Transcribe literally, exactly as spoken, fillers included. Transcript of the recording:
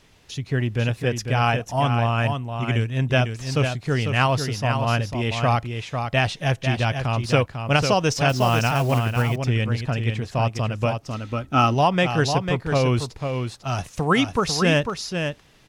Security Benefits, Security Benefits Guide, Guide online. online. You can do an in-depth, in-depth Social Security Social analysis, Security analysis online at b a schrock dash f g dot com. So when I saw this headline, I wanted to bring it to you and just kind of get your thoughts on it. But uh, lawmakers uh, have proposed uh, three percent